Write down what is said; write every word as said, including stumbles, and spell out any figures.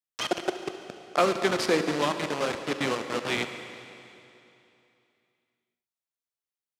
I was going to say, do you want me to like give you a really